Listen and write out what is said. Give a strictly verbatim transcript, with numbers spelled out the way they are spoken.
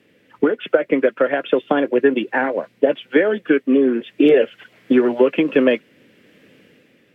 We're expecting that perhaps he'll sign it within the hour. That's very good news if you're looking to make